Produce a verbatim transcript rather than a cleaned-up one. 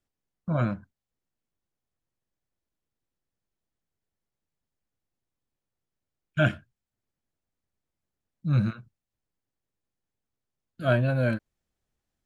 Aynen. Heh. Hı hı. Aynen öyle.